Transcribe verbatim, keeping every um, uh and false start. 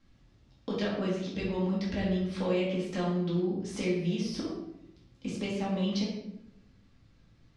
Outra coisa que pegou muito pra mim foi a questão do serviço, especialmente